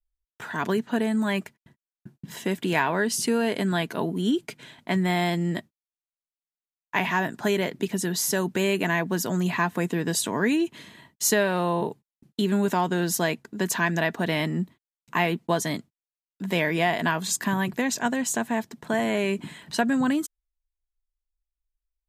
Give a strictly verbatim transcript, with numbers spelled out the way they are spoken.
probably put in like fifty hours to it in like a week, and then I haven't played it because it was so big and I was only halfway through the story. So even with all those, like the time that I put in, I wasn't there yet, and I was just kind of like, there's other stuff I have to play. So I've been wanting to